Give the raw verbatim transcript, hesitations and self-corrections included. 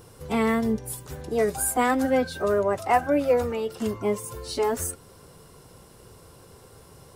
and your sandwich or whatever you're making is just